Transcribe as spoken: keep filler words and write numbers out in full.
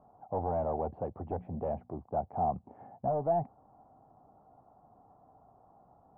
over at our website, projection dash booth dot com. Now we're back.